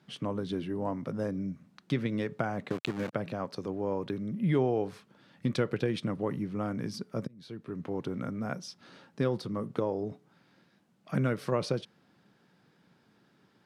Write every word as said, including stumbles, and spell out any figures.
much knowledge as you want, but then giving it back or giving it back out to the world in your interpretation of what you've learned is, I think, super important. And that's the ultimate goal. I know for us, actually,